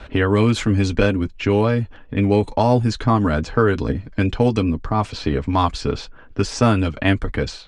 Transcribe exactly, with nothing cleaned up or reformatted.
He arose from his bed with joy, and woke all his comrades hurriedly, and told them the prophecy of Mopsus, the son of Ampycus.